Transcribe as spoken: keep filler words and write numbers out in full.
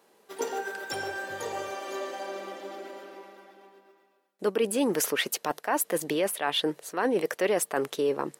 Добрый день, вы слушаете подкаст эс би эс Russian. С вами Виктория Станкеева.